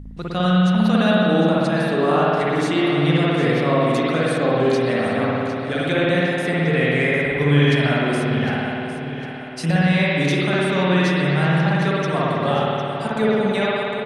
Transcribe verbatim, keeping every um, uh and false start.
부턴 청소년 보호감찰소와 대구시 독립학교에서 뮤지컬 수업을 진행하며 연결된 학생들에게 복음을 전하고 있습니다. 지난해 뮤지컬 수업을 진행한 한겹중학교가 학교폭력